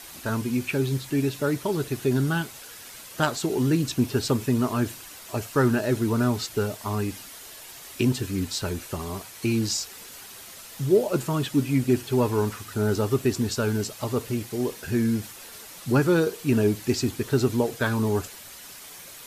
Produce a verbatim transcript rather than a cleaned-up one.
down, but you've chosen to do this very positive thing, and that that sort of leads me to something that I've I've thrown at everyone else that I've interviewed so far, is what advice would you give to other entrepreneurs, other business owners, other people who, whether, you know, this is because of lockdown or